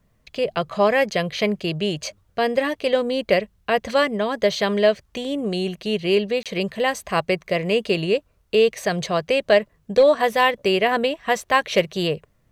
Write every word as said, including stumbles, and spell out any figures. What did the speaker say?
के अखौरा जंक्शन के बीच पंद्रह किलोमीटर अथवा नौ दशमलव तीन मील की रेलवे श्रृंखला स्थापित करने के लिए एक समझौते पर दो हजार तेरह में हस्ताक्षर किए।